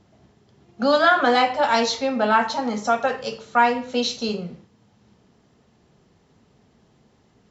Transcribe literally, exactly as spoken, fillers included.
Gula Melaka Ice Cream Belacan and Salted Egg fried fish skin